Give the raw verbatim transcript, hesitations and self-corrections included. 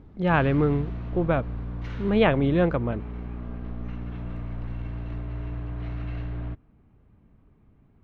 อย่าเลยมึงกูแบบไม่อยากมีเรื่องกับมัน